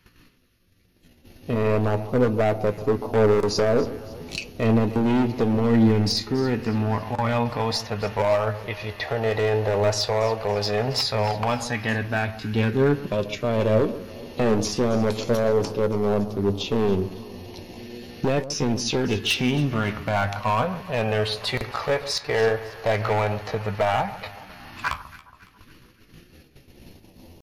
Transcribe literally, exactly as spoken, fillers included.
And I'll put it back at three quarters out. And I believe the more you unscrew it, the more oil goes to the bar. If you turn it in, the less oil goes in. So once I get it back together, I'll try it out and see how much oil is getting onto the chain. Next, insert a chain brake back on, and there's two clips here that go into the back.